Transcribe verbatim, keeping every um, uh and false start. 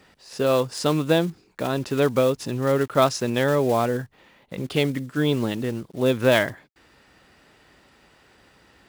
So some of them got into their boats and rowed across the narrow water and came to Greenland and lived there.